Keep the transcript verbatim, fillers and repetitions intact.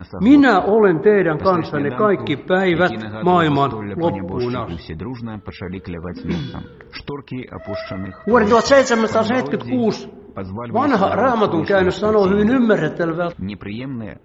Minä olen teidän kanssanne kaikki päivät maailman loppuun asti. Vuoden tuhatseitsemänsataaseitsemänkymmentäkuusi vanha Raamatun käännös sanoo hyvin ymmärrettävältä,